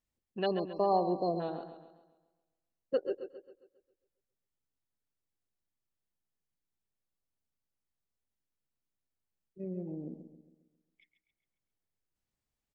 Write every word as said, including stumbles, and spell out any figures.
なのか、みたいな。うううん。